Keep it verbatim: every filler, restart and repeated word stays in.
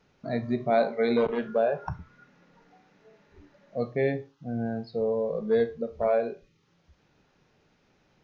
Is the file reloaded by? Okay, uh, so wait the file.